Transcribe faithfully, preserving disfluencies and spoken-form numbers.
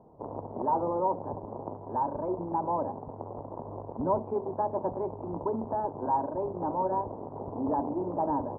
La Dolorosa, la Reina Mora. Noche butacas a tres cincuenta, la Reina Mora y la Bien Ganada.